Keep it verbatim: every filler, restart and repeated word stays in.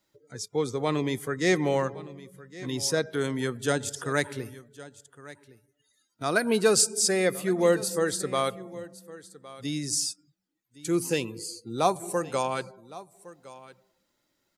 I suppose the one whom he forgave more, and he said to him, you have judged correctly. Now let me just say a few words first about these two things, love for God